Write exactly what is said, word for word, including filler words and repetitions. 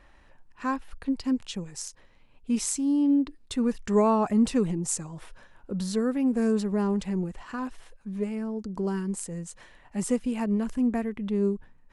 Half contemptuous, he seemed to withdraw into himself, observing those around him with half-veiled glances, as if he had nothing better to do